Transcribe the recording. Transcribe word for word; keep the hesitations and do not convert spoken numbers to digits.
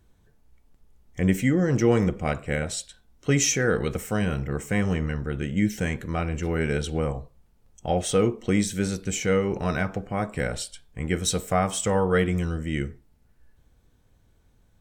And if you are enjoying the podcast, please share it with a friend or family member that you think might enjoy it as well. Also, please visit the show on Apple Podcast and give us a five-star rating and review.